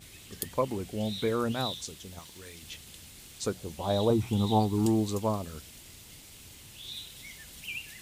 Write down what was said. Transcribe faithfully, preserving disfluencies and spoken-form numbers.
but the public won't bear him out such an outrage, such a violation of all the rules of honor.